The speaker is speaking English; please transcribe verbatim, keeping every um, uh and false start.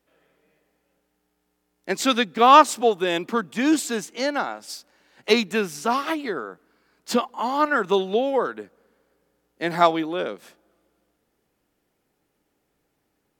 And so the gospel then produces in us a desire to honor the Lord in how we live.